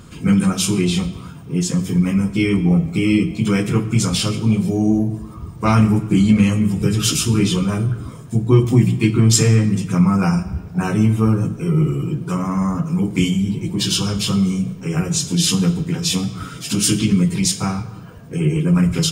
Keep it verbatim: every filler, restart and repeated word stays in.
même dans la sous-région. Et c'est un phénomène qui, bon, qui, qui doit être pris en charge au niveau, pas au niveau pays, mais au niveau peut-être sous-régional, pour, que, pour éviter que ces médicaments-là n'arrivent euh, dans nos pays et que ce soit mis à la disposition de la population, surtout ceux qui ne maîtrisent pas euh, la manipulation.